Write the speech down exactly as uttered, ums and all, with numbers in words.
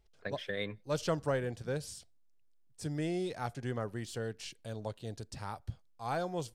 Thanks, Shane. Let's jump right into this. To me, after doing my research and looking into Tap, I almost